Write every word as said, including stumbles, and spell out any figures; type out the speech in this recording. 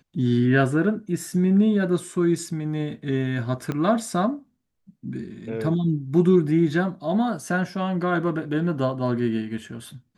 Yazarın ismini ya da soy ismini e, hatırlarsam e, Evet. tamam budur diyeceğim ama sen şu an galiba be- benimle da dalga ge- geçiyorsun.